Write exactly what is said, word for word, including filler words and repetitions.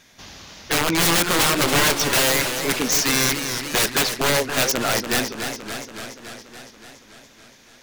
And when you look around the world today, we can see that this world has an identity.